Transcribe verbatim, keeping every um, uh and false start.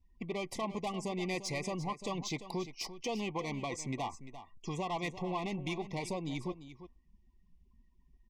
십일월 트럼프 당선인의 재선 확정 직후 축전을 보낸 바 있습니다. 두 사람의 통화는 미국 대선 이후